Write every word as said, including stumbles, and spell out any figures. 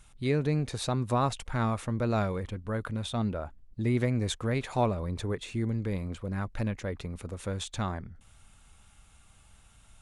Yielding to some vast power from below, it had broken asunder, leaving this great hollow into which human beings were now penetrating for the first time.